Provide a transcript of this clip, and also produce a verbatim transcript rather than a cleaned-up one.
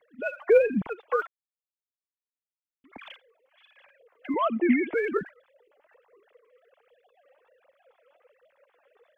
That's good. That's perfect. Come on, do me a favor.